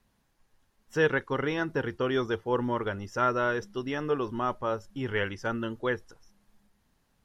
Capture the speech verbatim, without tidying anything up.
Se recorrían territorios de forma organizada, estudiando los mapas y realizando encuestas.